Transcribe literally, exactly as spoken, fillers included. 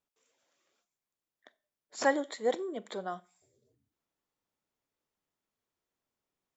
салют верни нептуна